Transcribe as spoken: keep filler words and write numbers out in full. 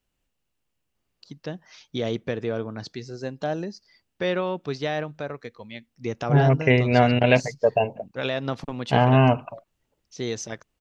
quita, y ahí perdió algunas piezas dentales, pero pues ya era un perro que comía dieta Ah, blanda, ok, no, entonces no le pues afecta tanto. en realidad no fue mucho frente. Ah, Sí, exacto.